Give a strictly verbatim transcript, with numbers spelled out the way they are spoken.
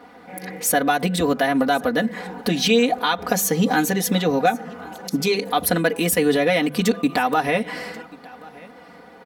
सर्वाधिक जो होता है मृदा अपरदन, तो ये आपका सही आंसर इसमें जो होगा ये ऑप्शन नंबर ए सही हो जाएगा, यानी कि जो इटावा है